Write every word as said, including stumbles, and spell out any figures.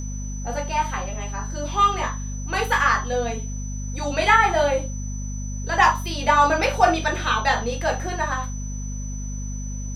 เราจะแก้ไขยังไงคะคือห้องเนี่ยไม่สะอาดเลยอยู่ไม่ได้เลยระดับสี่ดาวมันไม่ควรมีปัญหาแบบนี้เกิดขึ้นนะคะ